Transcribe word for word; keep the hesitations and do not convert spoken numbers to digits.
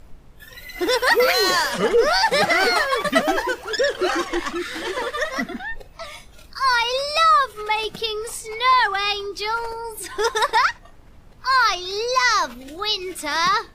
I love making snow angels. I love winter.